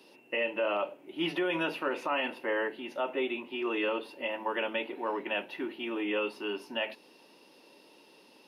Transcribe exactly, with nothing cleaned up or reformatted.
And uh, he's doing this for a science fair. He's updating Helios, and we're going to make it where we can have two Helioses next